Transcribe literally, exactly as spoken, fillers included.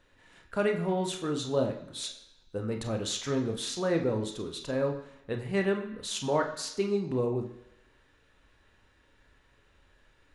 cutting holes for his legs. Then they tied a string of sleigh bells to his tail and hit him a smart, stinging blow with